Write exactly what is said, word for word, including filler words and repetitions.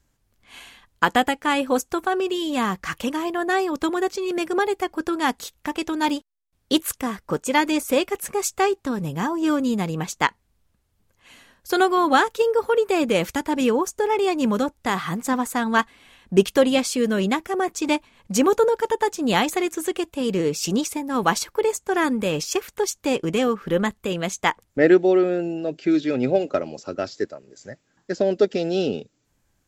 温かいホストファミリーやかけがえのないお友達に恵まれたことがきっかけとなり、いつかこちらで生活がしたいと願うようになりました。その後、ワーキングホリデーで再びオーストラリアに戻った半沢さんは、ビクトリア州の田舎町で地元の方たちに愛され続けている老舗の和食レストランでシェフとして腕を振る舞っていました。メルボルンの求人を日本からも探してたんですね。で、その時に